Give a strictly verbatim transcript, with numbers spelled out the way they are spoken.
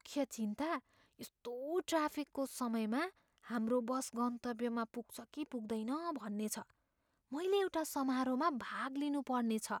मुख्य चिन्ता यस्तो ट्राफिकको समयमा हाम्रो बस गन्तव्यमा पुग्छ कि पुग्दैन भन्ने छ। मैले एउटा समारोहमा भाग लिनुपर्नेछ।